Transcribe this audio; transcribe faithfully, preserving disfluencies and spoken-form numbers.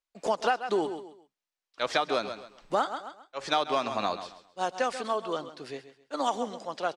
O contrato do... É o final do ano. Hã? É o final do ano, Ronaldo. Vai até o final do ano, tu vê. Eu não arrumo um contrato